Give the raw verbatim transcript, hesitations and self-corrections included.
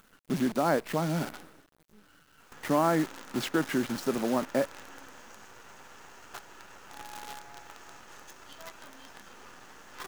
with your diet, try that. Try the scriptures instead of a one. Eh.